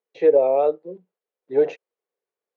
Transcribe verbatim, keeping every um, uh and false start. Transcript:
tirado e eu